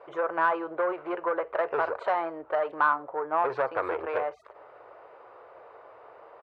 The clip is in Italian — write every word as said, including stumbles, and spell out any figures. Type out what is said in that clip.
giornai un due virgola tre per cento in manco, no? Esattamente.